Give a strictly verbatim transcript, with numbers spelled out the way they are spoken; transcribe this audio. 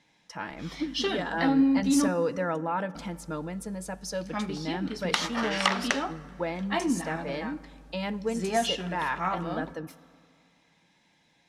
time. Sure. Yeah. Um, and so know, there are a lot of tense moments in this episode between them, but she knows when to step in and when to sit back and let them